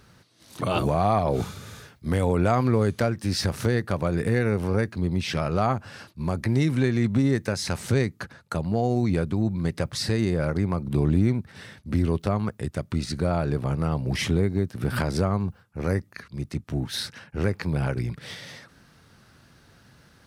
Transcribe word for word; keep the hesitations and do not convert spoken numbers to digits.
וואו. וואו. מעולם לא הטלתי ספק, אבל ערב ריק ממשאלה, מגניב לליבי את הספק, כמוהו ידעו מטפסי הערים הגדולים, בירותם את הפסגה הלבנה המושלגת, וחזם ריק מטיפוס, ריק מהרים.